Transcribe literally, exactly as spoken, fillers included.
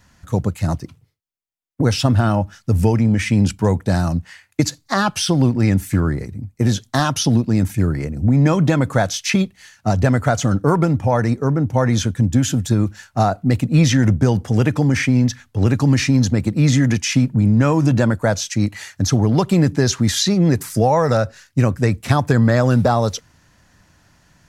Maricopa County, where somehow the voting machines broke down. It's absolutely infuriating. It is absolutely infuriating. We know Democrats cheat. Uh, Democrats are an urban party. Urban parties are conducive to uh, make it easier to build political machines. Political machines make it easier to cheat. We know the Democrats cheat. And so we're looking at this. We've seen that Florida, you know, they count their mail-in ballots